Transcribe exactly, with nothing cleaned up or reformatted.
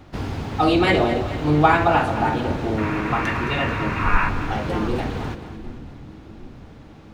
เอางี้ไหมเดี๋ยวมึงว่างเวลาสัปดาห์นี้เดี๋ยวกูมาหาที่นี่แล้วเดี๋ยวกูพาไปดูด้วยกัน